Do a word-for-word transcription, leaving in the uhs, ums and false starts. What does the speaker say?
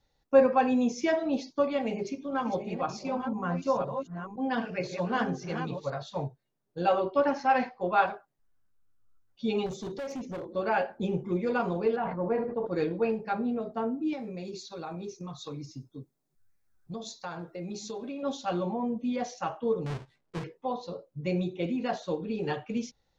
Pero para iniciar una historia necesito una motivación mayor, una resonancia en mi corazón. La doctora Sara Escobar, quien en su tesis doctoral incluyó la novela Roberto por el buen camino, también me hizo la misma solicitud. No obstante, mi sobrino Salomón Díaz Saturno, esposo de mi querida sobrina Cris